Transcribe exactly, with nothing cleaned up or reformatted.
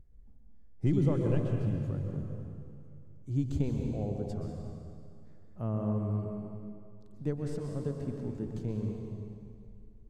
He was our connection to you, frankly. He came all the time. Um, there were some other people that came